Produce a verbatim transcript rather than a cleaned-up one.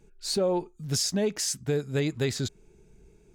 So the snakes, the, they they